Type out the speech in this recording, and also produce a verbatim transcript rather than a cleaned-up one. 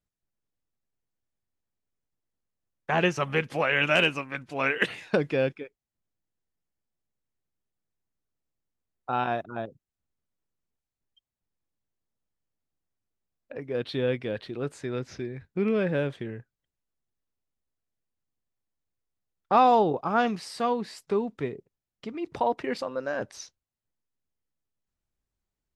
That is a mid player. That is a mid player. Okay, okay. I I I got you. I got you. Let's see. Let's see. Who do I have here? Oh, I'm so stupid. Give me Paul Pierce on the Nets.